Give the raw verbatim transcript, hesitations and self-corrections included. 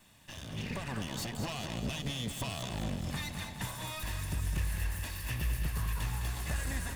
Battle Music Live ninety-five.